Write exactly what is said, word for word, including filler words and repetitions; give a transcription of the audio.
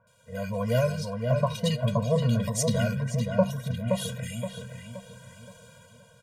Et la Voriaz appartient à de grandes esclaves qui portent du soleil.